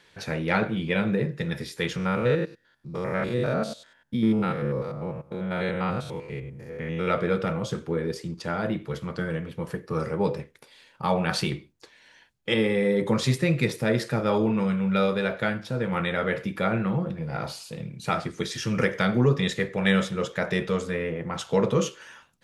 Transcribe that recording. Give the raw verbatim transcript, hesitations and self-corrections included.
y, al- y grande, te necesitáis una red, dos raquetas y una pelota. Una vez más, porque eh, la pelota no se puede deshinchar y pues no tener el mismo efecto de rebote. Aún así, eh, consiste en que estáis cada uno en un lado de la cancha de manera vertical, ¿no? En las, en- o sea, si fueseis un rectángulo, tenéis que poneros en los catetos de más cortos